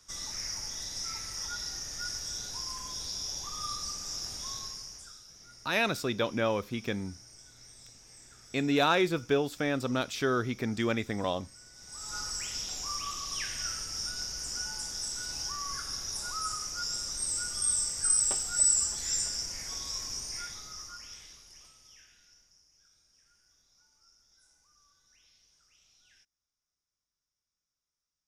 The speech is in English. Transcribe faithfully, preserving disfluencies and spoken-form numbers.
I honestly don't know if he can... In the eyes of Bills fans, I'm not sure he can do anything wrong.